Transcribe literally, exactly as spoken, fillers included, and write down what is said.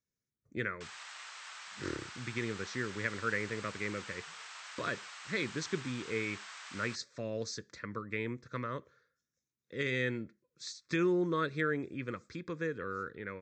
you know, beginning of this year. We haven't heard anything about the game. Okay. But, hey, this could be a nice fall September game to come out. And still not hearing even a peep of it or, you know,